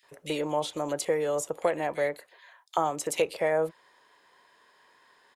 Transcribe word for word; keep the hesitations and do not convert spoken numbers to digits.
the emotional material support network um, to take care of.